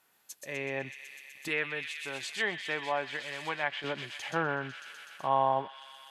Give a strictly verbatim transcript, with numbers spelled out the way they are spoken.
and damaged the steering stabilizer, and it wouldn't actually let me turn. Um,